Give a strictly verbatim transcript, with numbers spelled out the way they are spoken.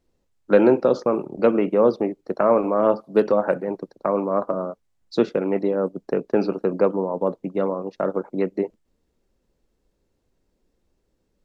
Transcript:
لأن أنت أصلا قبل الجواز مش بتتعامل معاها في بيت واحد، أنت بتتعامل معاها سوشيال ميديا، بت- بتنزلوا تتقابلوا مع بعض في الجامعة، مش عارف الحاجات دي.